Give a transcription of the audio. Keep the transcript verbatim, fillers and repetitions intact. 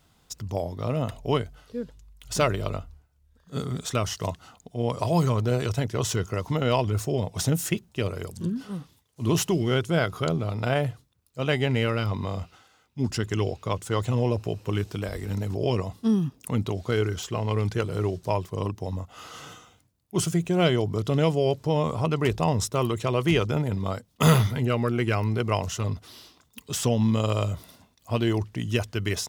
bagare. Oj, kul. Säljare. Uh, slash då. Och ja, ja det, jag tänkte jag söker det, kommer jag aldrig få. Och sen fick jag det jobbet. Mm. Och då stod jag i ett vägskäl där. Nej, jag lägger ner det här med motorcykelåkat. För jag kan hålla på på lite lägre nivå då. Mm. Och inte åka i Ryssland och runt hela Europa, allt vad jag höll på med. Och så fick jag det här jobbet. Och när jag var på, hade blivit anställd och kallade vdn in mig. En gammal legend i branschen. Som uh, hade gjort jättebusiness